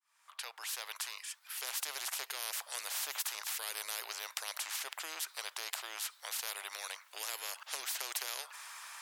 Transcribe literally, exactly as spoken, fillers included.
October seventeenth. Festivities kick off on the sixteenth, Friday night, with an impromptu strip cruise and a day cruise on Saturday morning. We'll have a host hotel